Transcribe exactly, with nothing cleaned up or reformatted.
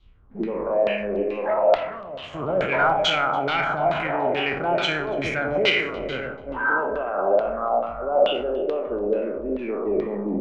Scusate, lascia, lascia anche delle tracce sostanziose. Lascia delle cose dal figlio che